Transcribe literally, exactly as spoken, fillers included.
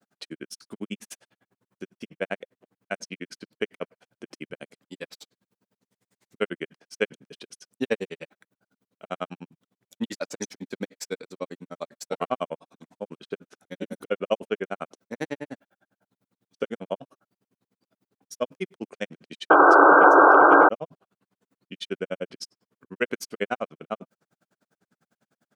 to squeeze the tea bag as you used to pick up the tea bag. Yes. Very good. So delicious. Yeah, yeah, yeah. Um, use that texture to mix it as well, you know, like so. Wow. Holy shit. Yeah. You've got it all figured out. Yeah. Second of all, some people claim that you shouldn't squeeze the tea bag at all. You should uh, just rip it straight out without